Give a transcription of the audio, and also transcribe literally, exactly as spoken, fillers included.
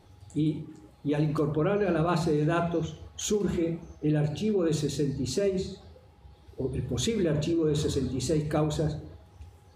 y, y al incorporarle a la base de datos surge el archivo de sesenta y seis, o el posible archivo de sesenta y seis causas